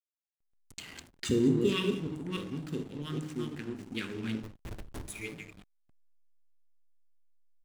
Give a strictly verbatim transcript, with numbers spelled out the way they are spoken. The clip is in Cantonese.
土瓜土瓜五台灣附近有位醫院